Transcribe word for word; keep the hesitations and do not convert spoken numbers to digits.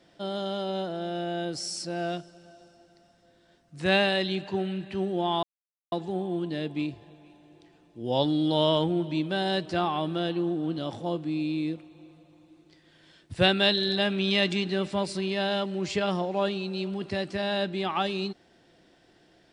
ذلكم توعظون به والله بما تعملون خبير فمن لم يجد فصيام شهرين متتابعين